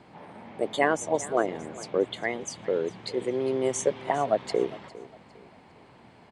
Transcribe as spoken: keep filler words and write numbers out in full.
The castle's lands were transferred to the municipality.